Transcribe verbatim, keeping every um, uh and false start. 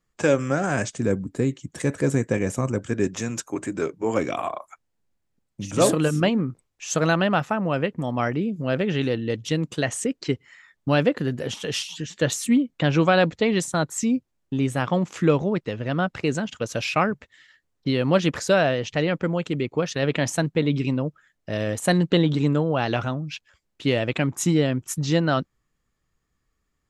à acheter la bouteille qui est très, très intéressante, la bouteille de gin du côté de Beauregard. Je suis sur le même, je suis sur la même affaire, moi, avec mon Marley. Moi, avec, j'ai le, le gin classique. Moi, avec, je, je, je te suis. Quand j'ai ouvert la bouteille, j'ai senti les arômes floraux étaient vraiment présents. Je trouvais ça sharp. Puis, euh, moi, j'ai pris ça, je suis allé un peu moins québécois. Je suis allé avec un San Pellegrino, euh, San Pellegrino à l'orange. Puis, euh, avec un petit, un petit gin en